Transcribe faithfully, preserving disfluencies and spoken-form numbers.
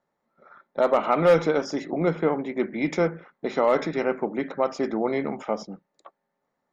Dabei handelte es sich ungefähr um die Gebiete, welche heute die Republik Mazedonien umfassen.